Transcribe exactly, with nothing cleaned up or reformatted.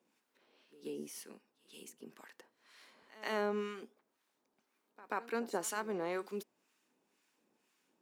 E é isso, e é isso que importa. Um, pá, pronto, já sabem, não é? Eu comecei